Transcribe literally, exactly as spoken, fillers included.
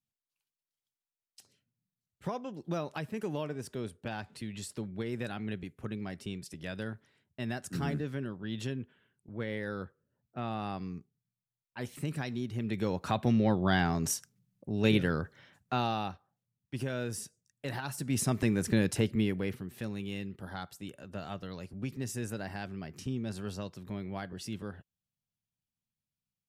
Probably. Well, I think a lot of this goes back to just the way that I'm going to be putting my teams together. And that's kind mm-hmm. of in a region where um, I think I need him to go a couple more rounds later yeah. uh, because it has to be something that's going to take me away from filling in perhaps the the other like weaknesses that I have in my team as a result of going wide receiver.